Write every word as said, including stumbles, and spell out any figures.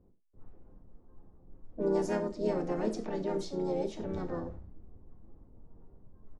Меня зовут Ева, давайте пройдемся меня вечером на бал.